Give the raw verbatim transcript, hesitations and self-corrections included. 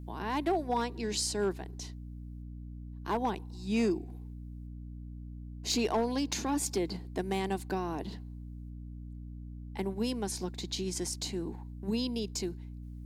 Well, I don't want your servant. I want you. She only trusted the man of God. And we must look to Jesus too. We need to